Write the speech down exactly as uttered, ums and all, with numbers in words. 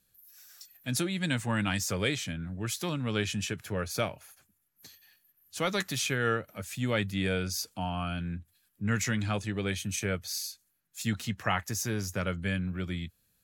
And so even if we're in isolation, we're still in relationship to ourselves. So I'd like to share a few ideas on nurturing healthy relationships, a few key practices that have been really